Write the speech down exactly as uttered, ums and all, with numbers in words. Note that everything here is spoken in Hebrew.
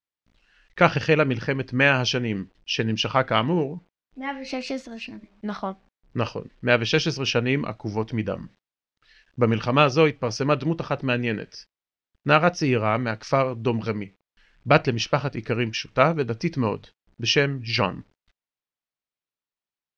כך החלה מלחמת מאה השנים, שנמשכה כאמור מאה ושש עשרה שנים. נכון. נכון, מאה ושש עשרה שנים עקובות מדם. במלחמה הזו התפרסמה דמות אחת מעניינת. נערה צעירה מהכפר דומרמי, בת למשפחת איכרים פשוטה ודתית מאוד, בשם ז'אן.